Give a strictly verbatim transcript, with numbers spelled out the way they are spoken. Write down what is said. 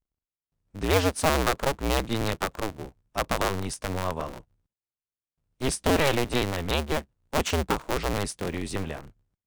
Движется он вокруг Меги не по кругу, а по волнистому овалу. История людей на Меге очень похожа на историю землян.